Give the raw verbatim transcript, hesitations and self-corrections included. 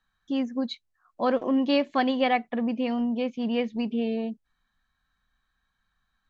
चीज कुछ। और उनके फनी कैरेक्टर भी थे, उनके सीरियस भी थे।